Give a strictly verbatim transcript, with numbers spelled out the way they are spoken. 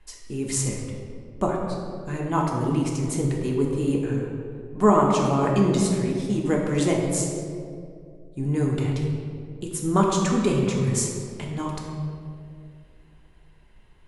You've said, but I am not in the least in sympathy with the, uh, branch of our industry he represents. You know, Daddy, it's much too dangerous, and not